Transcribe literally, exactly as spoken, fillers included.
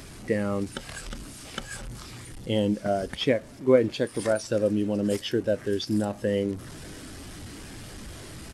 down and uh, check. Go ahead and check the rest of them. You want to make sure that there's nothing